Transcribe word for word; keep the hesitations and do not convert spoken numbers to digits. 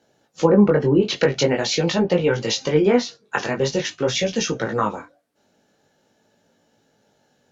Foren produïts per generacions anteriors d'estrelles a través d'explosions de supernova.